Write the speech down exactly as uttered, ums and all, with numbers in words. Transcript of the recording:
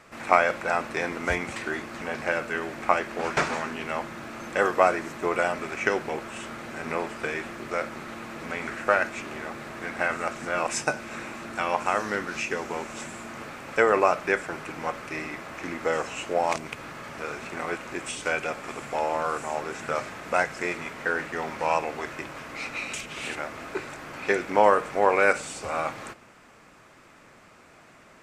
tie up down at the end of Main Street, and they'd have their old pipe organ going, you know. Everybody would go down to the showboats in those days, was that the main attraction, you know. Didn't have nothing else. No, I remember the showboats. They were a lot different than what the Julie Bear Swan does. You know, it, it's set up with a bar and all this stuff. Back then, you carried your own bottle with you. You know, it was more, more or less. Uh,